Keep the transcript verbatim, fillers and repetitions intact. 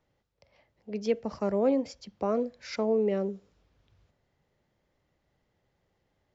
где похоронен степан шаумян?